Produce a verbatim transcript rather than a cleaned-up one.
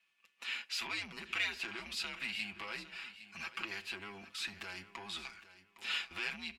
Svojim nepriateľom sa vyhýbaj a na priateľov si daj pozor. Verný